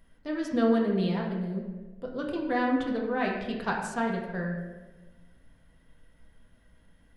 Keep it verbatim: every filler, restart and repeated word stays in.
There was no one in the avenue, but looking round to the right he caught sight of her.